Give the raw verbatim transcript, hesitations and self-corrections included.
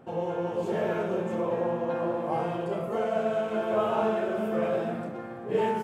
Oh, share the joy, find a friend, find a friend. It's